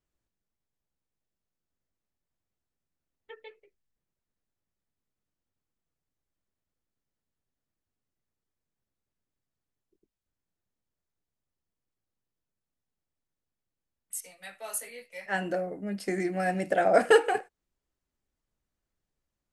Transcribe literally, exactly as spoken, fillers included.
Sí, me puedo seguir quejando muchísimo de mi trabajo.